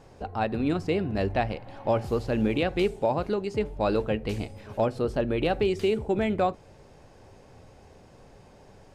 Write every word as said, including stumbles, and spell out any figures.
आदमियों से मिलता है और सोशल मीडिया पे बहुत लोग इसे फॉलो करते हैं और सोशल मीडिया पे इसे ह्यूमन डॉग